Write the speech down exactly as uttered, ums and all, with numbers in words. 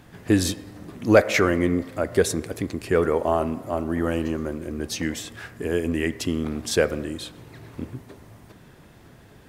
his lecturing in, I guess, in, I think in Kyoto on, on uranium and, and its use in the eighteen seventies. Mm-hmm.